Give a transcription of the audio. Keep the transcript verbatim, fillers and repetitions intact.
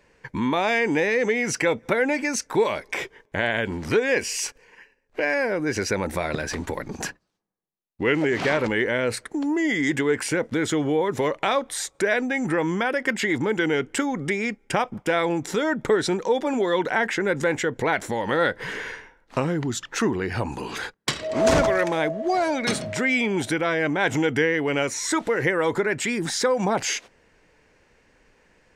My name is Copernicus Quark, and this, well, this is someone far less important. When the Academy asked me to accept this award for outstanding dramatic achievement in a two D, top-down, third-person, open-world action-adventure platformer, I was truly humbled. Never in my wildest dreams did I imagine a day when a superhero could achieve so much.